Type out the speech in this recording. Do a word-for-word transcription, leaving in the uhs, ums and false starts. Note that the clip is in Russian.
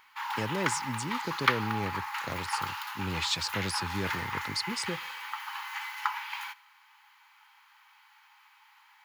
И одна из идей, которая мне вот кажется, мне сейчас кажется верной в этом смысле,